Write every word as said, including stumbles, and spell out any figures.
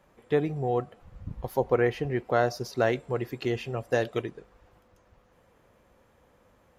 The vectoring mode of operation requires a slight modification of the algorithm.